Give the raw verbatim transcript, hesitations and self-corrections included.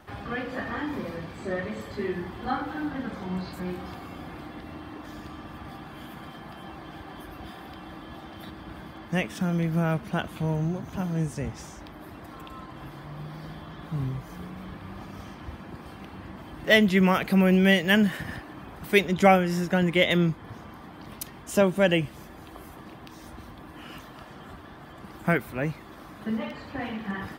Greater ambulance service to London Liverpool Street. Next time we buy a platform, what platform is this? Hmm. The engine might come on in a minute then. I think the driver is going to get him self-ready. Hopefully. The next train at